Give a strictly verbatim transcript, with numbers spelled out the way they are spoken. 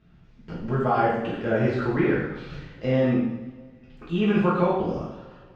revived uh, his career. And even for Coppola,